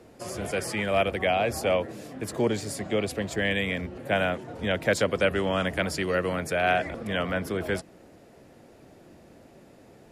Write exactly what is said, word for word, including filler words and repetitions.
Since I've seen a lot of the guys, so it's cool to just to go to spring training and kind of, you know, catch up with everyone and kind of see where everyone's at, you know, mentally, physically.